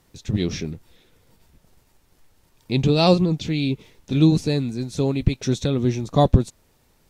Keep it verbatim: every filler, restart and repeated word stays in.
distribution. In two thousand three, the loose ends in Sony Pictures Television's corporate